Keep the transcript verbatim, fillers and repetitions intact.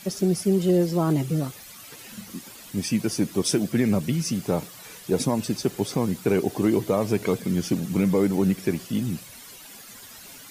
Já si myslím, že zlá nebyla. Myslíte si, to se úplně nabízí, ta... Já jsem vám sice poslal některé okruhy otázek, ale mě se budeme bavit o některých jiných.